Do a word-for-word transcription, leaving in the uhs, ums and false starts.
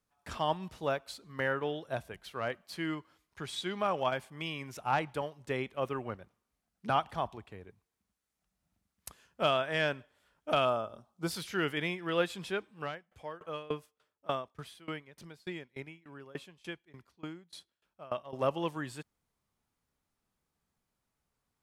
complex marital ethics, right? To pursue my wife means I don't date other women. Not complicated. Uh, and uh, this is true of any relationship, right? Part of uh, pursuing intimacy in any relationship includes uh, a level of resistance